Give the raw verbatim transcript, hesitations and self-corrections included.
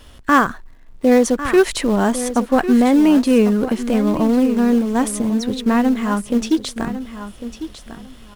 Ah, there is a proof to us of what men may do if they will only learn the lessons which Madam How can teach them.